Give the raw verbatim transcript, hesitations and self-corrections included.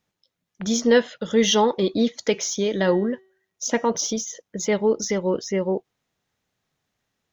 dix-neuf rue Jean et Yves Texier Laoule, cinquante-six, zéro zéro zéro.